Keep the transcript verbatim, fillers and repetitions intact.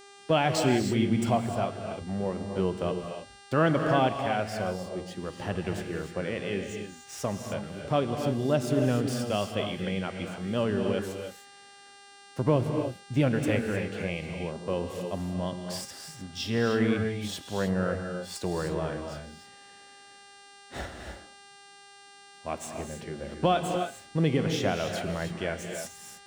But actually, we, we talk about uh, more of the build-up during the podcast, so I won't be too repetitive here, but it is something. Probably some lesser-known stuff that you may not be familiar with. For both The Undertaker and Kane, who are both amongst Jerry Springer storylines. Lots to get into there. But let me give a shout out to my guests.